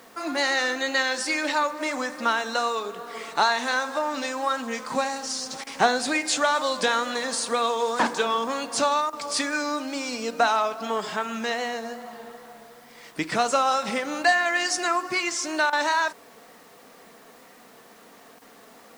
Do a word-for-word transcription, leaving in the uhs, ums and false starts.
Man, and as you help me with my load, I have only one request. As we travel down this road, don't talk to me about Muhammad. Because of him there is no peace, and I have